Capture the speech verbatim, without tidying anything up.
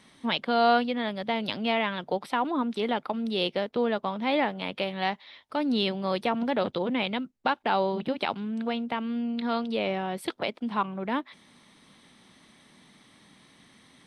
hoạt hơn, cho nên là người ta nhận ra rằng là cuộc sống không chỉ là công việc. Ờ, tôi là còn thấy là ngày càng là có nhiều người trong cái độ tuổi này nó bắt đầu chú trọng quan tâm hơn về ờ, sức khỏe tinh thần rồi đó.